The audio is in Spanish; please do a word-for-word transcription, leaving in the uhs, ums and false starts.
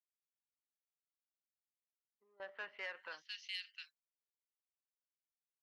Eso es cierto.